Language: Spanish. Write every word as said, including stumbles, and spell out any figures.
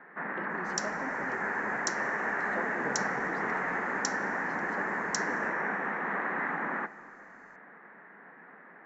El principal componente son los recursos de Estado, especialmente de la